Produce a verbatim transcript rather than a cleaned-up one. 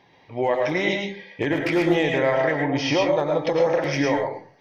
Bouakli est le pionnier de la révolution dans notre région.